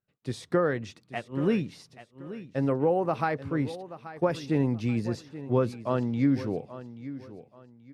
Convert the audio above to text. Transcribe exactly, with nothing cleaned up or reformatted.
discouraged, at least, and the role of the high priest questioning Jesus was unusual.